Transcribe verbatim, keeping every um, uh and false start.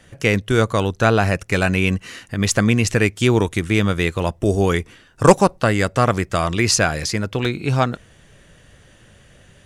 Tärkein työkalu tällä hetkellä, niin mistä ministeri Kiurukin viime viikolla puhui, rokottajia tarvitaan lisää ja siinä tuli ihan